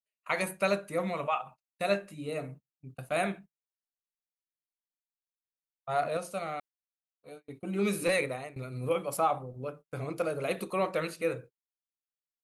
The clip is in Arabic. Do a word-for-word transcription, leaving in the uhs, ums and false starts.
حجز ثلاث ايام ورا بعض، ثلاث ايام، انت فاهم؟ يا اسطى انا كل يوم ازاي يا جدعان؟ الموضوع بيبقى صعب والله. هو انت لو لعيبه الكوره ما بتعملش كده.